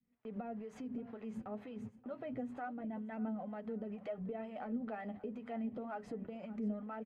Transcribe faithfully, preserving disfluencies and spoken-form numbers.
Di Baguio City Police Office. No pay kastama nam na mga umado dagiti agbiyahe alugan iti kanito nga agsubleng iti normal